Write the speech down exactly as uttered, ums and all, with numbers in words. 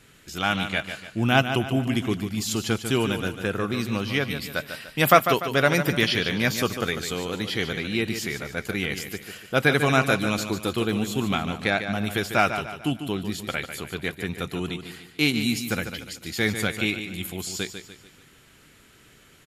islamica, un atto pubblico di dissociazione dal terrorismo jihadista, mi ha fatto veramente piacere, mi ha sorpreso ricevere ieri sera da Trieste la telefonata di un ascoltatore musulmano che ha manifestato tutto il disprezzo per gli attentatori e gli stragisti, senza che gli fosse